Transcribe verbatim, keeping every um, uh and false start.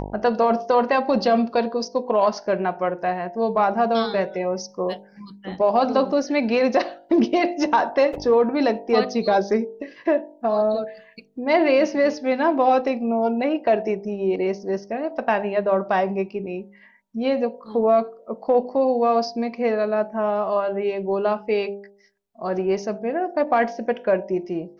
मतलब दौड़ते दौड़ते आपको जंप करके उसको क्रॉस करना पड़ता है, तो वो बाधा दौड़ हाँ कहते हैं उसको। ऐसा होता तो है। बहुत लोग तो हम्म उसमें गिर जा गिर जाते हैं, चोट भी लगती है बहुत अच्छी चोट, खासी। बहुत हाँ। चोट लगती मैं रेस है। वेस में ना बहुत इग्नोर नहीं करती थी, ये रेस वेस का पता नहीं है दौड़ पाएंगे कि नहीं। ये जो हाँ हुआ, खो खो हुआ उसमें खेला था, और ये गोला फेंक और ये सब में ना मैं पार्टिसिपेट करती थी।